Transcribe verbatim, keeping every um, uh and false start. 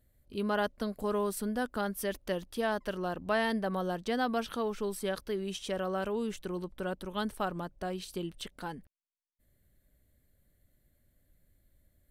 Имараттын короосунда концерттер, театрлар, баяндамалар жана башка ушул сыяктуу иш-чаралар уюштурулуп тура турган форматта иштелип чыккан.